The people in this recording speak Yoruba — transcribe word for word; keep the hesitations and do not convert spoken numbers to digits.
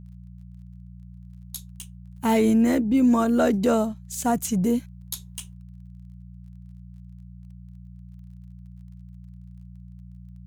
Àìná bímọ lọ́jọ́ Sátidé.